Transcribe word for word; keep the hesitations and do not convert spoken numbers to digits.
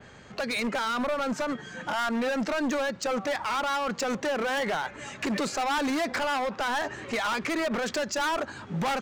तक इनका आमरण अनशन निरंतरण जो है चलते आ रहा है और चलते रहेगा, किंतु सवाल ये खड़ा होता है कि आखिर ये भ्रष्टाचार बढ़